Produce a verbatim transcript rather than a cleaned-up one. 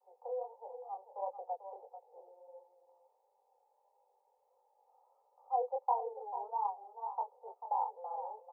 แต่ก็ยังเห็นทำตัวปกติใครจะไปรู้ล่ะเขาคิดแบบนั้น